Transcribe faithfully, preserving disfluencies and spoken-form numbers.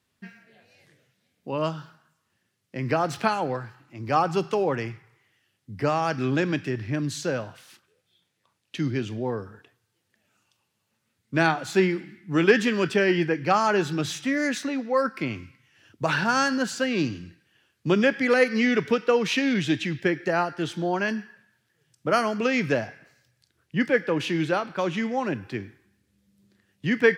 Well, in God's power, in God's authority, God limited himself to his word. Now, see, religion will tell you that God is mysteriously working behind the scene, manipulating you to put those shoes that you picked out this morning. But I don't believe that. You picked those shoes out because you wanted to. You picked